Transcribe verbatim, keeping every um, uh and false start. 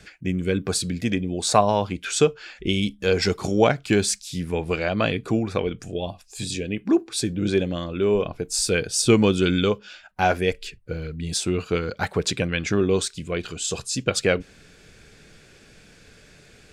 des nouvelles possibilités, des nouveaux sorts et tout ça. Et euh, je crois que ce qui va vraiment être cool, ça va être de pouvoir fusionner ploup, ces deux éléments-là, en fait, ce, ce module-là, avec, euh, bien sûr, euh, Aquatic Adventure, là, ce qui va être sorti, parce que